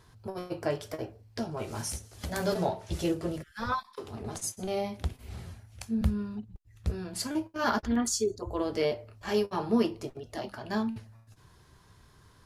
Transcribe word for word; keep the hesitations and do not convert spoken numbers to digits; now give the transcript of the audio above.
もう一回行きたいと思います。何度でも行ける国かなと思いますね。うん、うん、それが新しいところで台湾も行ってみたいかな。